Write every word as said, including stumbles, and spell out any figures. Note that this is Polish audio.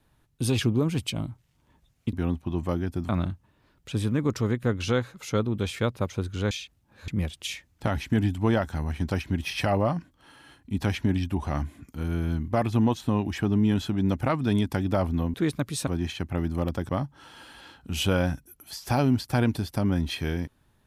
ze źródłem życia. I biorąc pod uwagę te dwa... Przez jednego człowieka grzech wszedł do świata, przez grzech śmierć. Tak, śmierć dwojaka, właśnie ta śmierć ciała i ta śmierć ducha. Yy, bardzo mocno uświadomiłem sobie naprawdę nie tak dawno, tu jest napisane dwadzieścia, prawie dwa lata, że w całym Starym Testamencie